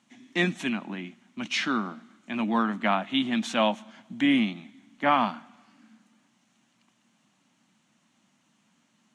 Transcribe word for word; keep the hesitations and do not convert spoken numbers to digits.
infinitely mature in the Word of God, he himself being God.